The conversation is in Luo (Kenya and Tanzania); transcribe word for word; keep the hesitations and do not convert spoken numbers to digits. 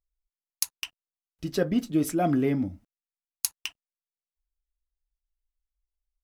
Tich abich jo-Islam lemo.